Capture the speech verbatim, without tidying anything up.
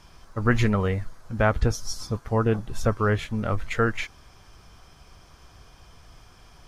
Originally, Baptists supported separation of church